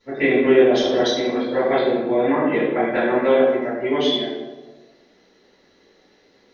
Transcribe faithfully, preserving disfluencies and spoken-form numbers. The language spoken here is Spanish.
que incluye las otras cinco estrofas del poema y alternando recitativos y